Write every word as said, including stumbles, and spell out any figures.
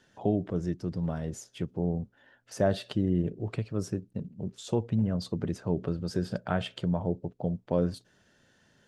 roupas e tudo mais. Tipo, você acha que o que é que você tem, sua opinião sobre as roupas? Você acha que uma roupa como pode